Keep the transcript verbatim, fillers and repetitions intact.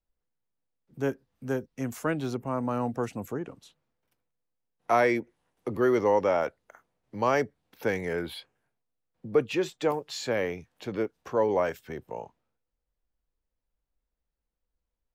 that that infringes upon my own personal freedoms. I agree with all that. My thing is, but just don't say to the pro-life people,